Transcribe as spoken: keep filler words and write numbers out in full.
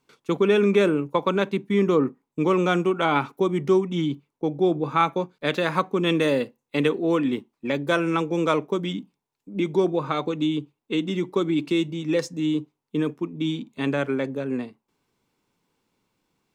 cukalel ngel koko natti pindol ngol ganduɗa koɓi dowɗi ko goobu haako ete hakkunde nde e nde olli leggal nangungal koɓi ɗi goobu haako ɗi e ɗiɗi koɓi keydi lesɗi ina puɗɗi e nder leggal ne.